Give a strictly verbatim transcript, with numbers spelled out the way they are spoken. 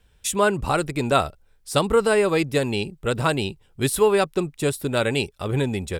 ఆయుష్మాన్ భారత్ కింద సంప్రదాయ వైద్యాన్ని ప్రధాని విశ్వవ్యాప్తం చేస్తున్నారని అభినందించారు.